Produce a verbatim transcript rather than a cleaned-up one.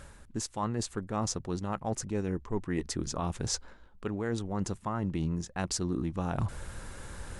This fondness for gossip was not altogether appropriate to his office, but where's one to find beings absolutely vile?